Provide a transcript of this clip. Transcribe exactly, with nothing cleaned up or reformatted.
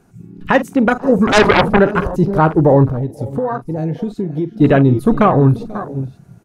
Heizt den Backofen also auf hundertachtzig Grad Ober- und Unterhitze vor. In eine Schüssel gebt ihr dann den Zucker und